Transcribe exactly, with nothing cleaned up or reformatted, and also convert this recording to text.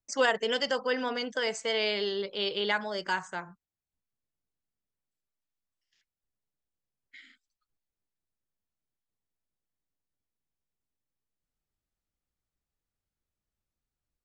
Suerte, no te tocó el momento de ser el, el, el amo de casa.